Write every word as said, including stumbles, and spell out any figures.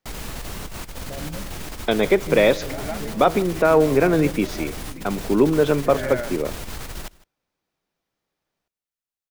En aquest fresc va pintar un gran edifici, amb columnes en perspectiva.